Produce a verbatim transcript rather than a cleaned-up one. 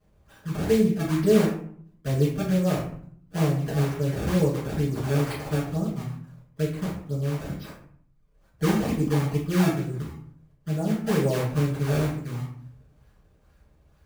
Complete the video by lifting her up and as they crawled between the legs of their partner, they cut them open. Lucy began to breathe a little, and after a while turned around again.